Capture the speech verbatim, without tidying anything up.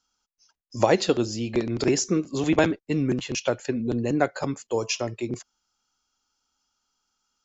Weitere Siege in Dresden sowie beim in München stattfindenden Länderkampf Deutschland gegen